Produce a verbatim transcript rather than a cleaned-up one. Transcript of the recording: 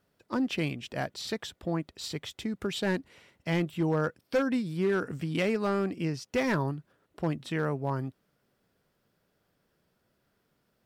unchanged at six point six two percent, and your thirty-year V A loan is down zero point zero one.